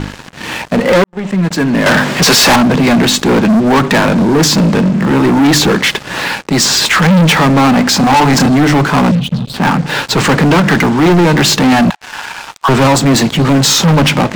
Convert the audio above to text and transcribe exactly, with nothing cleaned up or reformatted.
And everything that's in there is a sound that he understood and worked at and listened and really researched these strange harmonics and all these unusual combinations of sound. So for a conductor to really understand Ravel's music, you learn so much about